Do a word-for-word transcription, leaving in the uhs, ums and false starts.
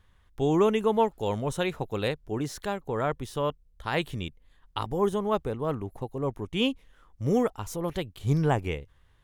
পৌৰ নিগমৰ কৰ্মচাৰীসকলে পৰিষ্কাৰ কৰাৰ পিছত ঠাইখিনিত আৱৰ্জনা পেলোৱা লোকসকলৰ প্ৰতি মোৰ আচলতে ঘিণ লাগে।